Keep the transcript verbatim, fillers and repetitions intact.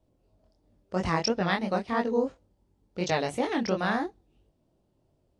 با تعجب به من نگاه کرد و گفت به جلسه انجمن؟